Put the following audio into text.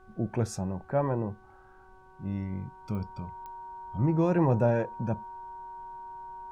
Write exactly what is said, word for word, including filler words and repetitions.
uklesano u kamenu i to je to. A mi govorimo da je, da